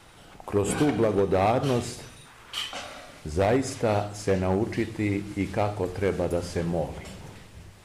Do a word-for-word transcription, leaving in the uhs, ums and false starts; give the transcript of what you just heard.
kroz tu blagodarnost zaista se naučiti i kako treba da se moli.